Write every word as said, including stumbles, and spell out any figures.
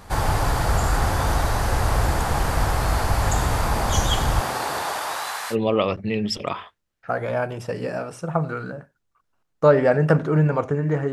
المرة أو اتنين بصراحة. حاجة يعني سيئة، بس الحمد لله. طيب يعني انت بتقول ان مارتينيلي